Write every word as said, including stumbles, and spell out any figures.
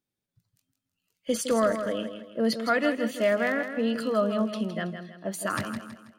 Historically, it was part of the Therar pre-colonial kingdom of Sine.